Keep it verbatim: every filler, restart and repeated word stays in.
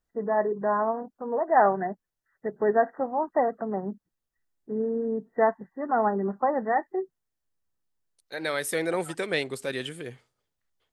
Cidade Down foi legal, né? Depois acho que eu vou ver também. E já assistiu? Não, ainda não foi o Jack? É, não, esse eu ainda não vi também, gostaria de ver.